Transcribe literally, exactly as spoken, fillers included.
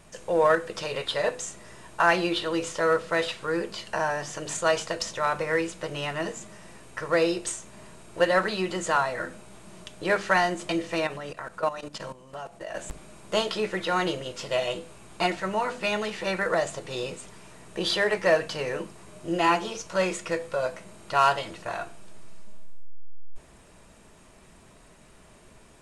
or potato chips. I usually serve fresh fruit, uh, some sliced up strawberries, bananas, grapes, whatever you desire. Your friends and family are going to love this. Thank you for joining me today. And for more family favorite recipes, be sure to go to Maggie's Place Cookbook dot info.